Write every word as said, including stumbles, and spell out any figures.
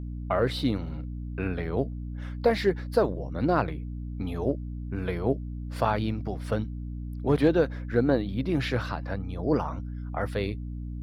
而姓刘，但是在我们那里，牛、刘发音不分。我觉得人们一定是喊他牛郎，而非